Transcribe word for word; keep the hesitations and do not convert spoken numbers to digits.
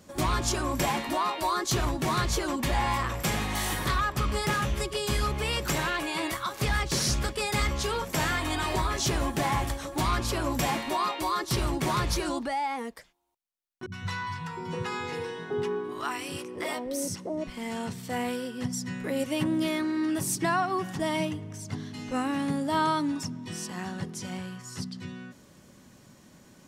Want you back, want, want you, want you back. I broke it off thinking you'd be crying. I feel like shh, looking at you flying. I want you back, want you back, want, want you, want you back. White lips, pale face, breathing in the snowflakes, burn lungs, sour taste.